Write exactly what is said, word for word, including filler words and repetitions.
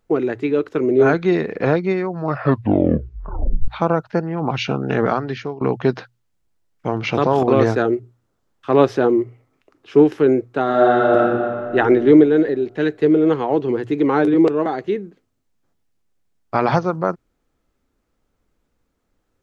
ولا هتيجي اكتر من يوم؟ هاجي هاجي يوم واحد، اتحرك تاني يوم عشان يبقى عندي شغل وكده، فمش طب هطول خلاص يعني. يا عم، خلاص يا عم. شوف انت، يعني اليوم اللي انا الثلاث ايام اللي انا هقعدهم هتيجي معايا اليوم الرابع اكيد. على حسب بقى